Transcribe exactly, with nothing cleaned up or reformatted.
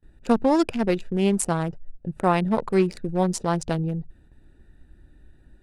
Chop all the cabbage from the inside and fry in hot grease with one sliced onion.